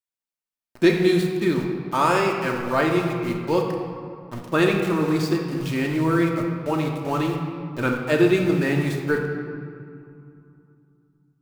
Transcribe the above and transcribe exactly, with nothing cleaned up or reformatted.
Big news too, I am writing a book. I'm planning to release it in January of twenty twenty, and I'm editing the manuscript